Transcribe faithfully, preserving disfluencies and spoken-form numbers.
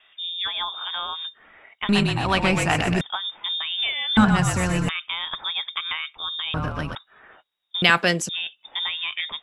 I mean, like I said, I was not necessarily that like happens.